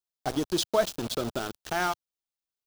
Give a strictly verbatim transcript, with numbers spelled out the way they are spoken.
I get this question sometimes, how